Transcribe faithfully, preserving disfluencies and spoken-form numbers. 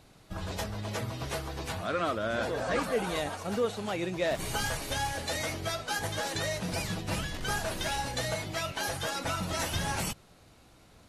அதனால சைட் அடிங்க, சந்தோஷமா இருங்க.